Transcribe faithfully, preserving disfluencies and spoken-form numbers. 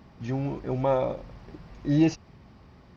de um, uma... E esse